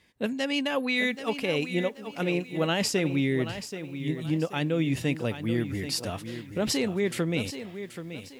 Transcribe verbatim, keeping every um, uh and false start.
Isn't that mean not weird? That mean okay, not weird? you know, okay, I mean, when I say weird, when I say weird, you, you know, I know you think like weird, weird stuff, but I'm saying weird for me. I'm saying weird for me.